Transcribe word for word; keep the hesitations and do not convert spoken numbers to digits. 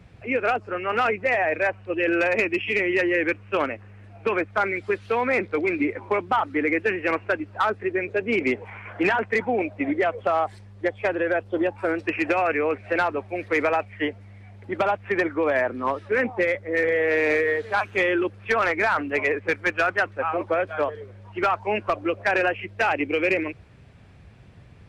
Io tra l'altro non ho idea il resto delle decine di migliaia di persone dove stanno in questo momento, quindi è probabile che già ci siano stati altri tentativi in altri punti di piazza di accedere verso piazza Montecitorio o il Senato o comunque i palazzi, i palazzi del governo. Sicuramente eh, c'è anche l'opzione grande che serveggia la piazza e comunque adesso si va comunque a bloccare la città, riproveremo